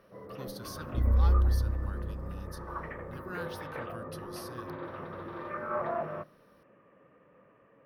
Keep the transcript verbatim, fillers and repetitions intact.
Close to seventy-five percent of marketing leads never actually convert to a sale.